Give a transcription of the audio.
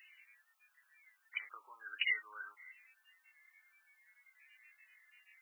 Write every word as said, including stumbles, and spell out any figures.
На каком языке я говорю?